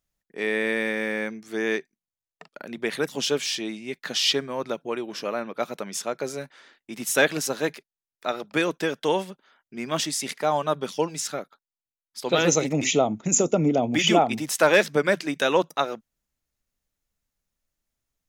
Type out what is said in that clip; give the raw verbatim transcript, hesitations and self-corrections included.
ואני בהחלט חושב שיהיה קשה מאוד להפועל ירושלים לקחת את המשחק הזה, היא תצטרך לשחק הרבה יותר טוב ממה שהיא שיחקה עונה בכל משחק. זאת אומרת, לשחק מושלם, זאת המילה, מושלם. בדיוק, היא תצטרך באמת להתעלות הרבה